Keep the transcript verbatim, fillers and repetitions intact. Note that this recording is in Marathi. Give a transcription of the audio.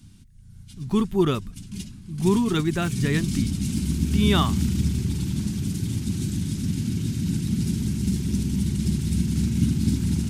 गुरपूरब, गुरु रविदास जयंती, तीयां